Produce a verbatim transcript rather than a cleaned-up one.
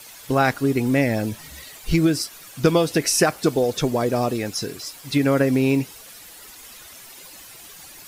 black leading man, he was the most acceptable to white audiences. Do you know what I mean?